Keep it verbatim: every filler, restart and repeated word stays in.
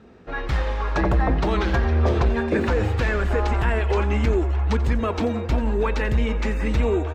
The first time I said I ain't only you. Mutima boom boom, what I need is you.